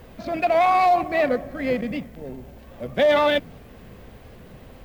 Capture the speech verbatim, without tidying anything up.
That all men are created equal. They are in